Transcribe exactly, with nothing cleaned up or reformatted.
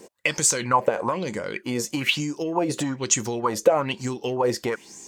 episode not that long ago is if you always do what you've always done, you'll always get